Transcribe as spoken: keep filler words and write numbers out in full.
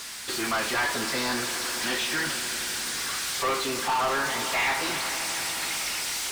See my Jackson Tan mixture, protein powder, and caffeine.